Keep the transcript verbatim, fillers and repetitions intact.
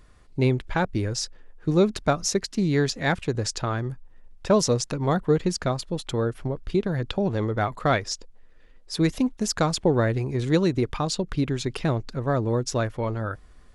named Papias, who lived about sixty years after this time, tells us that Mark wrote his gospel story from what Peter had told him about Christ. So we think this gospel writing is really the Apostle Peter's account of our Lord's life on earth.